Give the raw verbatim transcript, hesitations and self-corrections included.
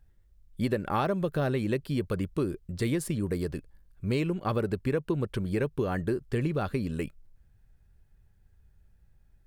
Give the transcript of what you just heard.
இதன் ஆரம்பகால இலக்கிய பதிப்பு ஜெயசியுடையது, மேலும் அவரது பிறப்பு மற்றும் இறப்பு ஆண்டு தெளிவாக இல்லை.